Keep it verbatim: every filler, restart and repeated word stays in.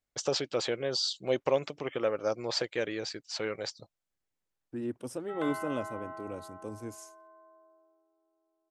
estas situaciones muy pronto porque la verdad no sé qué haría si te soy honesto. Sí, pues a mí me gustan las aventuras, entonces